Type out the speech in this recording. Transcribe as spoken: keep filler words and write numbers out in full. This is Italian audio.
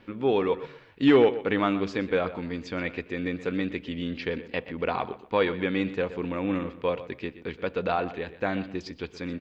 volo. Io rimango sempre della convinzione che tendenzialmente chi vince è più bravo. Poi ovviamente la Formula uno è uno sport che rispetto ad altri ha tante situazioni